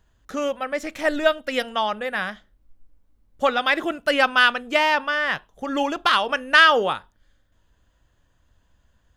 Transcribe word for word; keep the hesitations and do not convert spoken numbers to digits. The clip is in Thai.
คือมันไม่ใช่แค่เรื่องเตียงนอนด้วยนะผลไม้ที่คุณเตรียมมามันแย่มากคุณรู้หรือเปล่าว่ามันเน่าอ่ะ